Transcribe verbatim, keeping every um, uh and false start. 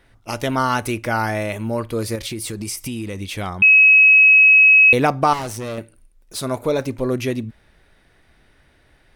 La tematica è molto esercizio di stile, diciamo. E la base sono quella tipologia di